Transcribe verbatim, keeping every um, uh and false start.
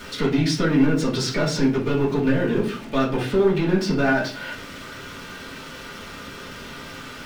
for these thirty minutes of discussing the biblical narrative. But before we get into that,